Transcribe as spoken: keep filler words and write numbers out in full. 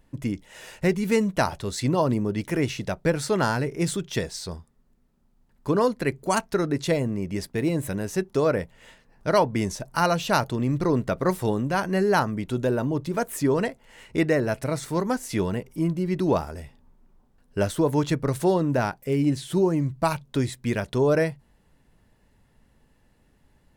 è diventato sinonimo di crescita personale e successo. Con oltre quattro decenni di esperienza nel settore, Robbins ha lasciato un'impronta profonda nell'ambito della motivazione e della trasformazione individuale. La sua voce profonda e il suo impatto ispiratore